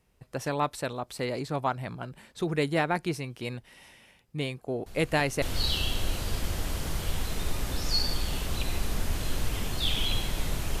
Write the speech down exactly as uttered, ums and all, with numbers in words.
että se lapsenlapsen ja isovanhemman suhde jää väkisinkin niin kuin etäisen.